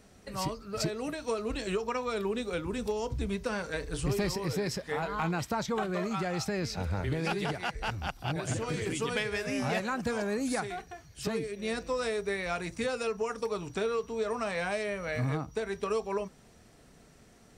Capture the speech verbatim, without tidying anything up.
No, sí, el único, el único, yo creo que el único, el único optimista soy este es, yo. Este es que, Anastasio Bebedilla, este es Ajá. Bebedilla. Soy, soy, Bebedilla. Adelante, Bebedilla. Sí, soy sí. nieto de, de Aristides del Puerto, que ustedes lo tuvieron allá en, en el territorio de Colombia.